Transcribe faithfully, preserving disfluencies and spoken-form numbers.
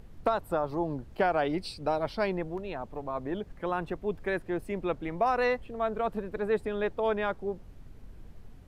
să ajung chiar aici, dar așa e nebunia probabil, că la început crezi că e o simplă plimbare și numai într-o dată te trezești în Letonia cu